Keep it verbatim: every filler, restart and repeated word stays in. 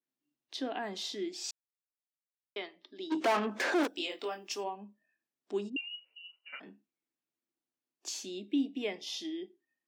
这暗示现理当特别端庄，不厌其必变时，